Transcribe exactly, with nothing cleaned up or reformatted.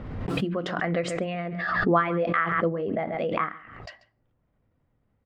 people to understand why they act the way that they act.